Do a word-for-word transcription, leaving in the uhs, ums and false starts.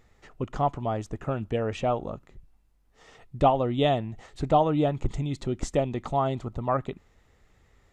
would compromise the current bearish outlook. Dollar yen. So dollar yen continues to extend declines with the market